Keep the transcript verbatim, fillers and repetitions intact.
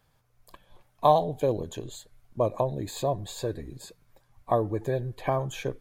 All villages, but only some cities, are within Township